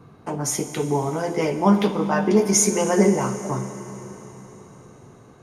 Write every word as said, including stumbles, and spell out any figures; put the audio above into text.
È un assetto buono ed è molto probabile che si beva dell'acqua.